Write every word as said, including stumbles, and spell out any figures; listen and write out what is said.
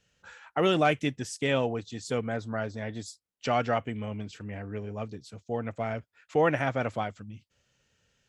I really liked it. The scale was just so mesmerizing. I just jaw-dropping moments for me. I really loved it. So four and a five, four and a half out of five for me.